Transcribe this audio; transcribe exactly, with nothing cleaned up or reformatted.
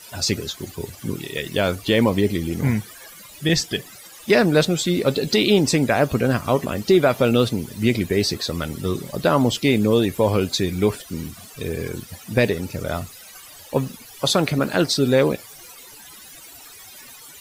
Jeg har sikkerhedssko på. Nu, jeg, jeg jammer virkelig lige nu. Mm. Hvis det. Jamen lad os nu sige, og det, det er en ting, der er på den her outline. Det er i hvert fald noget sådan virkelig basic, som man ved. Og der er måske noget i forhold til luften, øh, hvad det end kan være. Og, og sådan kan man altid lave